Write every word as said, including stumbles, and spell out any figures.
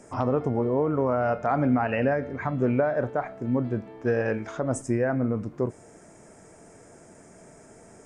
حضرته بيقول واتعامل مع العلاج، الحمد لله ارتحت لمده الخمس ايام اللي الدكتور